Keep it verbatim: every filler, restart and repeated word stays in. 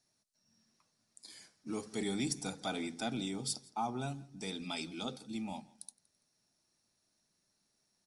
Los periodistas para evitar líos hablan del "My Blood Limón".